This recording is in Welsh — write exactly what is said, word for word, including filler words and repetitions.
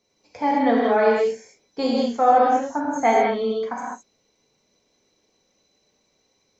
Cernywiaeth, geuffordd, pontsenni, casglu.